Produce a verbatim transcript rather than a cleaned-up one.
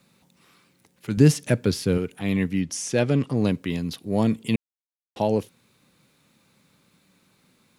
For this episode, I interviewed seven Olympians, one in Hall of